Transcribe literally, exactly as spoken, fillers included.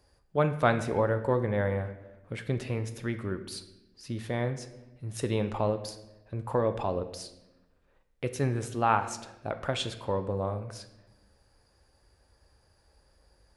One finds the order Gorgonaria, which contains three groups, sea ferns, Insidian polyps, and coral polyps. It's in this last that precious coral belongs.